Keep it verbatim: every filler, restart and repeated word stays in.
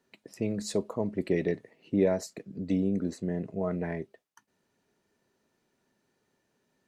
"Things so complicated?" he asked the Englishman one night.